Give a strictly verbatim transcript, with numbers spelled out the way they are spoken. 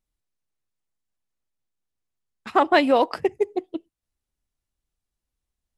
Ama yok.